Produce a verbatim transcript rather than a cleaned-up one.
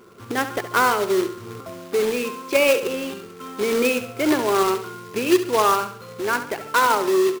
Nata awu, bini jei, nini dinawa, bidwa, nata awu.